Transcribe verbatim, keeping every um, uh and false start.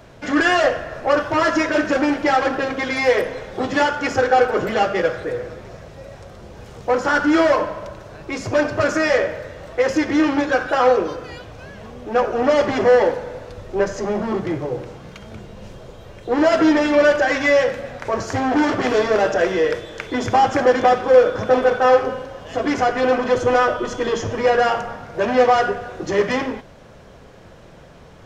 जुड़े और पांच एकड़ जमीन के आवंटन के लिए गुजरात की सरकार को हिला के रखते हैं। और साथियों, इस मंच पर से ऐसी भी उम्मीद रखता हूं, न ऊना भी हो न सिंगूर भी हो। ऊना भी नहीं होना चाहिए और सिंगूर भी नहीं होना चाहिए। इस बात से मेरी बात को खत्म करता हूं। सभी साथियों ने मुझे सुना, इसके लिए शुक्रिया अदा, धन्यवाद। जय भीम।